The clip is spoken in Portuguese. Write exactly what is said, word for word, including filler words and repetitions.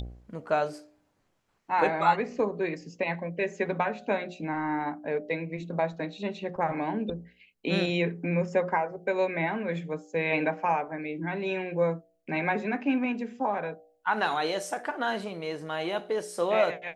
no caso. Ah, Foi é um pago. absurdo isso. Isso tem acontecido bastante. Na... Eu tenho visto bastante gente reclamando. Hum, E no seu caso, pelo menos, você ainda falava a mesma língua, né? Imagina quem vem de fora. Ah, não, aí é sacanagem mesmo. Aí a pessoa É,